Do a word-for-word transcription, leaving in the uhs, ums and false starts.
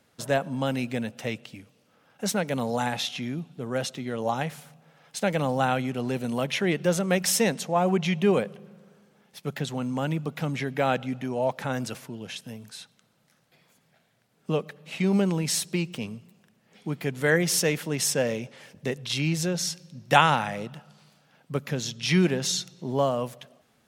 is that money going to take you? That's not going to last you the rest of your life. It's not going to allow you to live in luxury. It doesn't make sense. Why would you do it? It's because when money becomes your God, you do all kinds of foolish things. Look, humanly speaking, we could very safely say that Jesus died because Judas loved